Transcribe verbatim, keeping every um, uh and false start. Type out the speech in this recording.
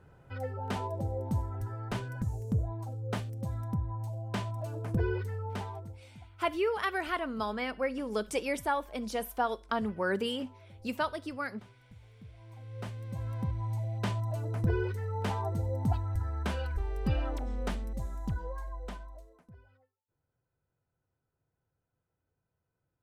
Have you ever had a moment where you looked at yourself and just felt unworthy? You felt like you weren't.